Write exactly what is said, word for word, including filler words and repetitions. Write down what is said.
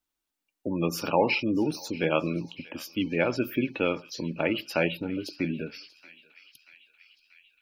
Um das Rauschen loszuwerden, gibt es diverse Filter zum Weichzeichnen des Bildes.